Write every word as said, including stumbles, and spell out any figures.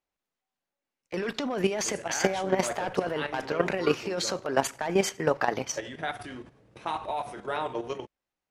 El último día se pasea una estatua del patrón religioso por las calles locales.